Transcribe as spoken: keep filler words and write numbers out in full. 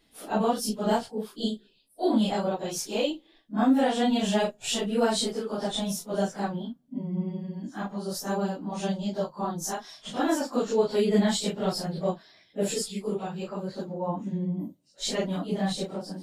w aborcji podatków i Unii Europejskiej. Mam wrażenie, że przebiła się tylko ta część z podatkami, a pozostałe może nie do końca. Czy Pana zaskoczyło to jedenaście procent, bo we wszystkich grupach wiekowych to było średnio jedenaście procent